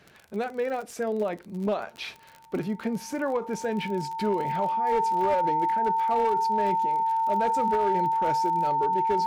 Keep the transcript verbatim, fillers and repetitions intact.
And that may not sound like much, but if you consider what this engine is doing, how high it's revving, the kind of power it's making, uh, that's a very impressive number, because